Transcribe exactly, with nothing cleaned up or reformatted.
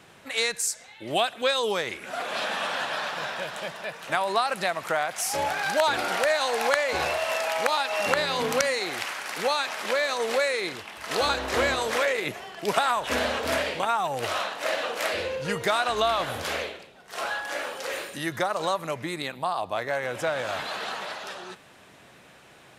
It's what will we? Now, a lot of Democrats, what will we? What will we? What will we? What will we? Wow. Wow. You gotta love. You gotta love an obedient mob, I gotta tell you.